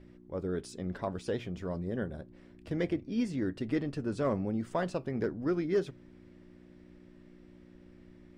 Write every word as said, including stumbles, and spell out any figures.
whether it's in conversations or on the internet, can make it easier to get into the zone when you find something that really is